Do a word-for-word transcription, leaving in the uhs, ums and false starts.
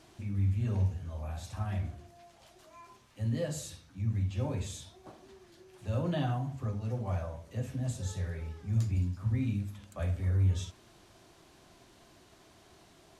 be revealed in the last time. In this you rejoice, though now for a little while, if necessary, you have been grieved by various